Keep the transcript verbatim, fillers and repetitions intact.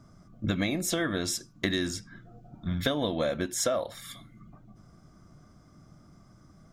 The main service, it is VillaWeb itself.